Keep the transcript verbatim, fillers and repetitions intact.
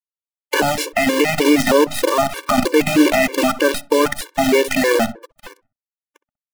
Thus ended his hopes of competing at motorsport's highest level.